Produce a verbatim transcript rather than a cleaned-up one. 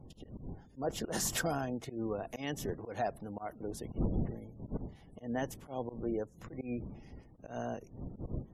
much less trying to uh, answer what happened to Martin Luther King's dream. And that's probably a pretty uh,